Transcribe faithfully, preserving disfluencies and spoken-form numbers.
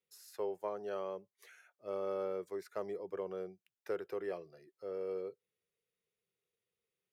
finansowania wojskami obrony terytorialnej.